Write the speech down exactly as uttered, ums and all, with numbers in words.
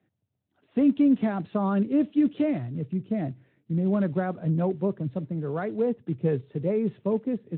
thinking caps on if you can, if you can. You may want to grab a notebook and something to write with, because today's focus is